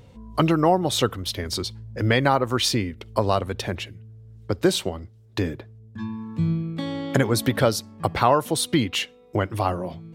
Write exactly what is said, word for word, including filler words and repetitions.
Under normal circumstances, it may not have received a lot of attention, but this one did. And it was because a powerful speech went viral.